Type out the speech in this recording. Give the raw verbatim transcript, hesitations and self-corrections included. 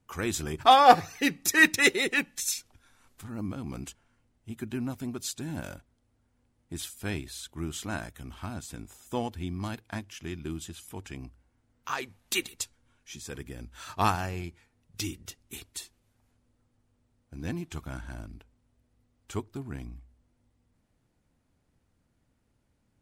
crazily, "I did it!" For a moment, he could do nothing but stare. His face grew slack, and Hyacinth thought he might actually lose his footing. "I did it," she said again. "I did it." And then he took her hand, took the ring,